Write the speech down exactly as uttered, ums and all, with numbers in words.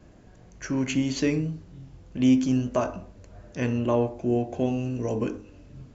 Chu Chee Seng Lee Kin Tat and Lau Kuo Kwong Robert